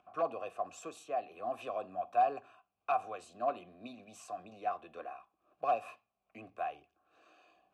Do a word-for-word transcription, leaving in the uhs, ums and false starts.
Un plan de réforme sociale et environnementale avoisinant les mille huit cents milliards de dollars. Bref, une paille.